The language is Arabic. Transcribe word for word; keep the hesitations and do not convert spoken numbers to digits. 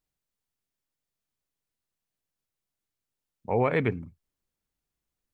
هو قبل.